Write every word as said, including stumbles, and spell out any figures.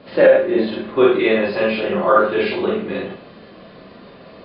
step is to put in essentially an artificial ligament